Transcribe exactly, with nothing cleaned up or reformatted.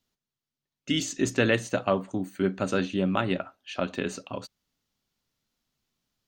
Dies ist der letzte Aufruf für Passagier Meier, schalte es aus.